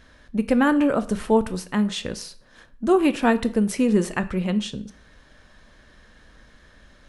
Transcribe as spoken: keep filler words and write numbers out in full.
The commander of the fort was anxious, though he tried to conceal his apprehensions.